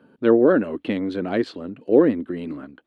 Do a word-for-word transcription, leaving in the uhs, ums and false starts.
There were no kings in Iceland or in Greenland.